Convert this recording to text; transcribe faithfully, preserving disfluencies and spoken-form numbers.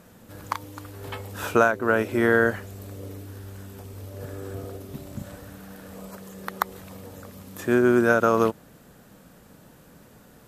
Flag right here. To that other